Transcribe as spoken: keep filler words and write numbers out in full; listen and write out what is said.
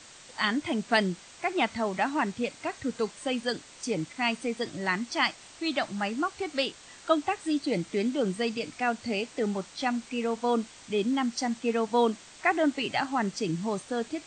Dự án thành phần, các nhà thầu đã hoàn thiện các thủ tục xây dựng, triển khai xây dựng lán trại, huy động máy móc thiết bị, công tác di chuyển tuyến đường dây điện cao thế từ một trăm ki lô vôn đến năm trăm ki lô vôn. Các đơn vị đã hoàn chỉnh hồ sơ thiết